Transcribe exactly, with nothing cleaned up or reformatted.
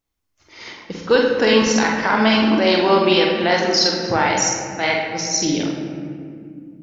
If good things are coming, they will be a pleasant surprise, that was Sia.